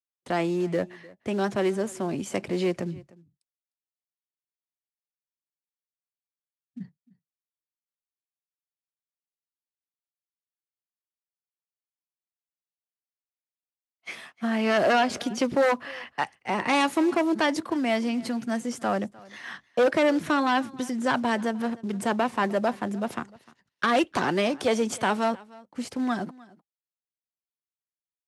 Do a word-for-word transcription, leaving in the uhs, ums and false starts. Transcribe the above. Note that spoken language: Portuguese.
traída, tenho atualizações, você acredita? Ai, eu eu acho que, tipo, é é é a fome com a vontade de comer, a gente junto nessa história. Eu querendo falar, preciso desabar, desaba desabafar, desabafar, desabafar. Aí tá, né, que a gente estava acostuma